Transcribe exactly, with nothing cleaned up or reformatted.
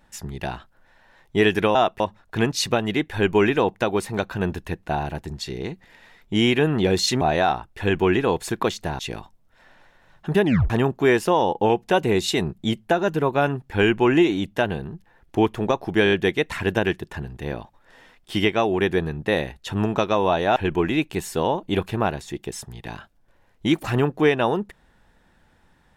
있습니다. 예를 들어 그는 집안일이 별 볼 일 없다고 생각하는 듯했다라든지 이 일은 열심히 와야 별 볼 일 없을 것이다. 한편 관용구에서 없다 대신 있다가 들어간 별 볼 일이 있다는 보통과 구별되게 다르다를 뜻하는데요. 기계가 오래됐는데 전문가가 와야 별 볼 일이 있겠어? 이렇게 말할 수 있겠습니다. 이 관용구에 나온